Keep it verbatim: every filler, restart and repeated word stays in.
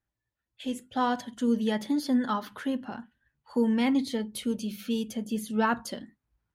His plot drew the attention of Creeper, who managed to defeat Disruptor.